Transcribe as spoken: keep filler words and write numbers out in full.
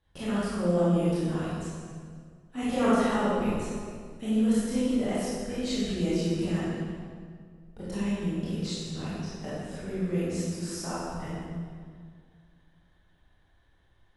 I cannot call on you tonight. I cannot help it, and you must take it as patiently as you can. But I am engaged tonight at Three Rings to stop and